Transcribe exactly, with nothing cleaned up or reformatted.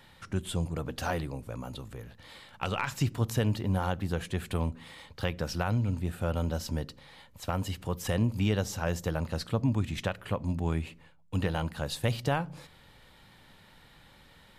Stützung oder Beteiligung, wenn man so will. Also achtzig Prozent innerhalb dieser Stiftung trägt das Land und wir fördern das mit zwanzig Prozent. Wir, das heißt der Landkreis Cloppenburg, die Stadt Cloppenburg und der Landkreis Vechta.